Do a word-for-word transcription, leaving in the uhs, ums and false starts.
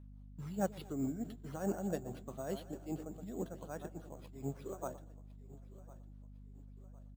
Sophie hat sich bemüht, seinen Anwendungsbereich mit den von ihr unterbreiteten Vorschlägen zu erweitern.